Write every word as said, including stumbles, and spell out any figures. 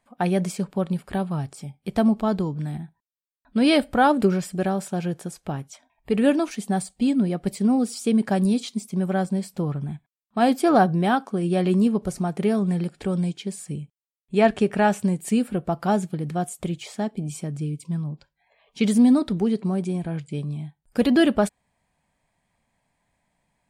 а я до сих пор не в кровати и тому подобное. Но я и вправду уже собиралась ложиться спать. Перевернувшись на спину, я потянулась всеми конечностями в разные стороны. Мое тело обмякло, и я лениво посмотрела на электронные часы. Яркие красные цифры показывали двадцать три часа пятьдесят девять минут. Через минуту будет мой день рождения. В коридоре пос...